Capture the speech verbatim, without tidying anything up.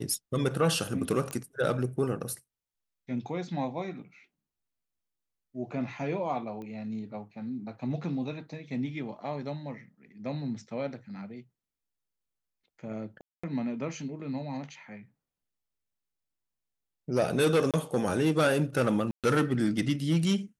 كان مترشح كان لبطولات كتيرة قبل كولر أصلا. كان كويس مع فايلر، وكان هيقع لو يعني لو كان لو كان ممكن مدرب تاني كان يجي يوقعه، يدمر يدمر مستواه اللي كان عليه. فكولر ما نقدرش نقول ان هو ما عملش حاجه. لا، نقدر نحكم عليه بقى إمتى؟ لما المدرب الجديد يجي